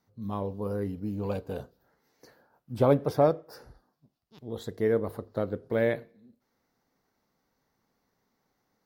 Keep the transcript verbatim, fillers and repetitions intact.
malva i violeta. Ja l'any passat la sequera va afectar de ple